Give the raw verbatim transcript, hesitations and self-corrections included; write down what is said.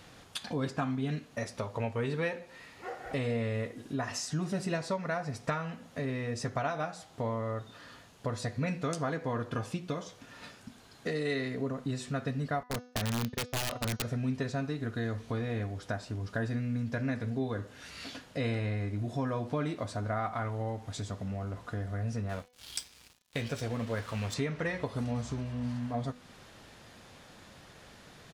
o es también esto. Como podéis ver, eh, las luces y las sombras están eh, separadas por, por segmentos, ¿vale? Por trocitos. Eh, bueno, y es una técnica pues, que a mí me, interesa, me parece muy interesante y creo que os puede gustar. Si buscáis en internet, en Google, eh, dibujo low poly, os saldrá algo, pues eso, como los que os he enseñado. Entonces, bueno, pues como siempre, cogemos un... vamos a